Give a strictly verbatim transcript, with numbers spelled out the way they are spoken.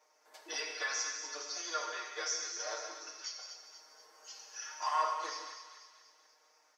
एक कैसी कुदरती और एक कैसी गैर कुदरती। आपके